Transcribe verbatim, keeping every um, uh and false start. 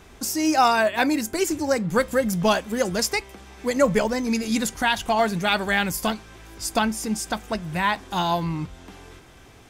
See, uh, I mean, it's basically like Brick Rigs, but realistic. With no building. You mean you just crash cars and drive around and stunt stunts and stuff like that. Um,